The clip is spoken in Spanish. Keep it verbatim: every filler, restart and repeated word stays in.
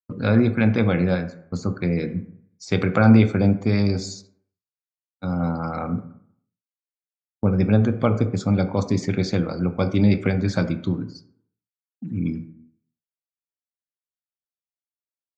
Hay diferentes variedades, puesto que se preparan de diferentes, ah, bueno, diferentes partes que son la costa y sierra y selva, lo cual tiene diferentes altitudes. Y